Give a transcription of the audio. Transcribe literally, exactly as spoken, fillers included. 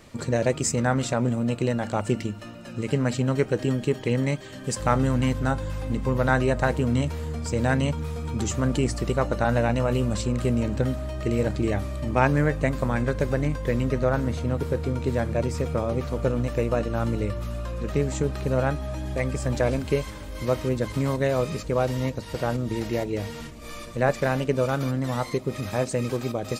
मुख्यधारा की सेना में शामिल होने के लिए नाकाफी थी, लेकिन मशीनों के प्रति उनके प्रेम ने इस काम में उन्हें इतना निपुण बना दिया था कि उन्हें सेना ने दुश्मन की स्थिति का पता लगाने वाली मशीन के नियंत्रण के लिए रख लिया। बाद में वे टैंक कमांडर तक बने। ट्रेनिंग के दौरान मशीनों के प्रति उनकी जानकारी से प्रभावित होकर उन्हें कई बार इनाम मिले। द्वितीय विश्व युद्ध के दौरान टैंक के संचालन के वक्त वे जख्मी हो गए और इसके बाद उन्हें एक अस्पताल में भेज दिया गया। इलाज कराने के दौरान उन्होंने वहाँ पे कुछ घायल सैनिकों की बातें